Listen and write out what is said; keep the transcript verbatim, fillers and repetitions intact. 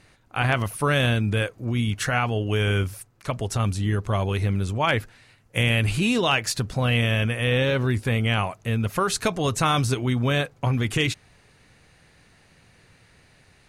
I have a friend that we travel with a couple times a year, probably him and his wife, and he likes to plan everything out. And the first couple of times that we went on vacation,